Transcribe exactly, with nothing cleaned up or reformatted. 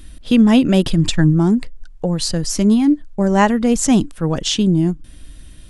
He might make him turn monk, or Socinian, or Latter-day Saint for what she knew.